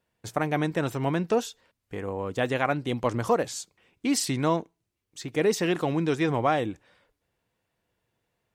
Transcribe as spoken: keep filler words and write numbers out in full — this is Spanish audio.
Es francamente en estos momentos, pero ya llegarán tiempos mejores. Y si no, si queréis seguir con Windows diez Mobile,